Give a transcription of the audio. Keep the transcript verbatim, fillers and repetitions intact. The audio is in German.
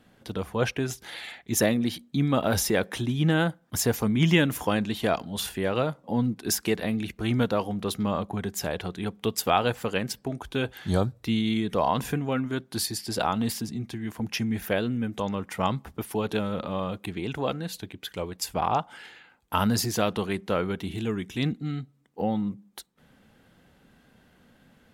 du davor stehst, ist eigentlich immer eine sehr cleane, sehr familienfreundliche Atmosphäre und es geht eigentlich primär darum, dass man eine gute Zeit hat. Ich habe da zwei Referenzpunkte, ja. die ich da anführen wollen würde. Das ist das eine ist das Interview von Jimmy Fallon mit Donald Trump, bevor der äh, gewählt worden ist. Da gibt es, glaube ich, zwei. Eines ist auch, da redet er über die Hillary Clinton und